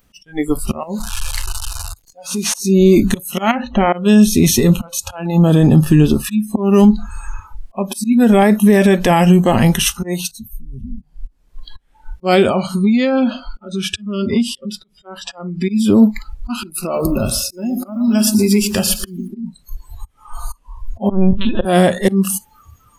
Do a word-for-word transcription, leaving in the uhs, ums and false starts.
ständige Frau, dass ich sie gefragt habe, sie ist ebenfalls Teilnehmerin im Philosophieforum, ob sie bereit wäre, darüber ein Gespräch zu führen. Weil auch wir, also Stefan und ich, uns gefragt haben, wieso machen Frauen das? Ne? Warum lassen sie sich das bieten? Und äh, im